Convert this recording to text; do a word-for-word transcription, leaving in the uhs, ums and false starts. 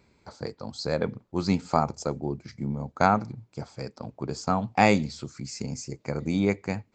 afetam o cérebro, os infartos agudos de miocárdio, que afetam o coração, a insuficiência cardíaca,